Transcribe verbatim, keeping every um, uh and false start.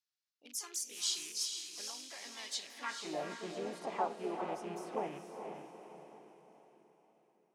In some species, the longer emergent flagellum is used to help the organism swim.